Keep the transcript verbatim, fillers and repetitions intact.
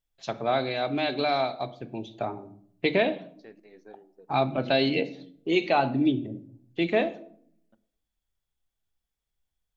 चकरा गया। अब मैं अगला आपसे पूछता हूँ, ठीक है। चलिए, जरूर आप जरूर जी। बताइए। एक आदमी है, ठीक है।